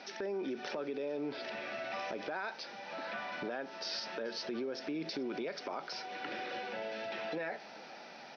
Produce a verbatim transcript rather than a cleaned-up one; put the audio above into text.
thing, you plug it in like that. That's, that's the U S B to the Xbox. Next,